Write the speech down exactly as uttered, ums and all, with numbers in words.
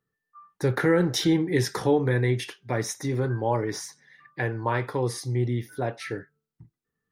The current team is co-managed by Stephen Morris and Michael Smitty Fletcher.